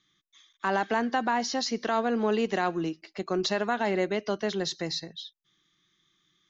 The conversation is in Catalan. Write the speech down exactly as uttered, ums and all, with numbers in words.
A la planta baixa s'hi troba el molí hidràulic, que conserva gairebé totes les peces.